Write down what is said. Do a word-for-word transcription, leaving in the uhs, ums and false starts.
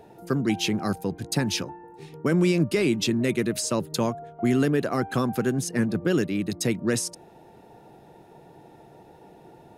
from reaching our full potential. When we engage in negative self-talk, we limit our confidence and ability to take risks